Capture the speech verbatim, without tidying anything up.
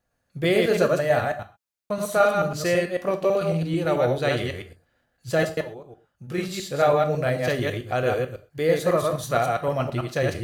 बे रोजाबनाया सरासनस्रा मोनसे प्र'ट'-हिन्दी रावाव जायो, जायखौ ब्रिज राव बुंनाय जायो आरो बे सरासनस्रा र'मान्टिक जायो।